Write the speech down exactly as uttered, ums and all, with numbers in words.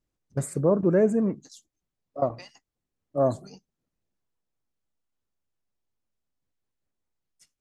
بس برضه لازم. اه. اه.